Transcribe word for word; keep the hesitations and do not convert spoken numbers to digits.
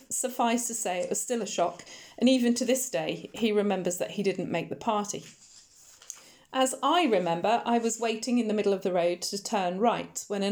Suffice to say, it was still a shock, and even to this day, he remembers that he didn't make the party. As I remember, I was waiting in the middle of the road to turn right when